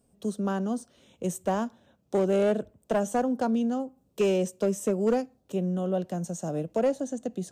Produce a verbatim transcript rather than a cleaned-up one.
tus manos está poder trazar un camino que estoy segura que no lo alcanzas a ver. Por eso es este episodio.